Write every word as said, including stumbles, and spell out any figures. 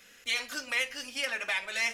เตียงครึ่งเมตรครึ่งเฮี้ยอะไรเดี๋ยวแบ่งไปเลย